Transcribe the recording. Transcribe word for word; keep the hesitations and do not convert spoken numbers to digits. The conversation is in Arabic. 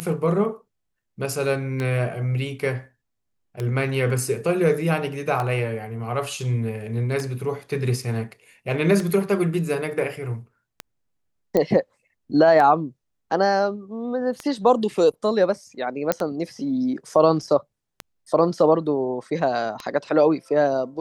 اسافر بره، مثلا آه، امريكا، المانيا. بس ايطاليا دي يعني جديده عليا، يعني ما اعرفش ان ان الناس بتروح تدرس هناك. يعني الناس بتروح تاكل بيتزا هناك، ده اخرهم. لا يا عم، انا ما نفسيش برضو في ايطاليا، بس يعني مثلا نفسي فرنسا. فرنسا برضو فيها حاجات حلوه قوي، فيها